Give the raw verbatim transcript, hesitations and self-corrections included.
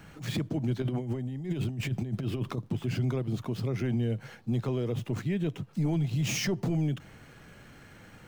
Все помнят, я думаю, в «Войне и мире» замечательный эпизод, как после Шенграбинского сражения Николай Ростов едет, и он еще помнит